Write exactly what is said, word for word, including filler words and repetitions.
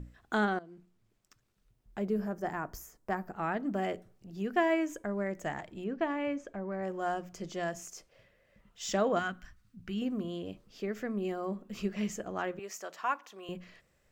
Um, I do have the apps back on, but you guys are where it's at. You guys are where I love to just show up, be me, hear from you. You guys, a lot of you still talk to me.